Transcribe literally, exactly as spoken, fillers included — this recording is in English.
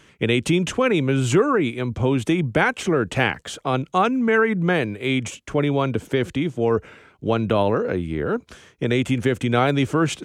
In eighteen twenty, Missouri imposed a bachelor tax on unmarried men aged twenty-one to fifty for one dollar a year. In eighteen fifty-nine, the first